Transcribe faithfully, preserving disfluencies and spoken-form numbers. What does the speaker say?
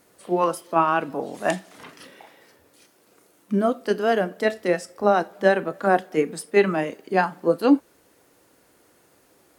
skolas pārbūve. Nu, tad varam ķerties klāt darba kārtības pirmai. Jā, lūdzu.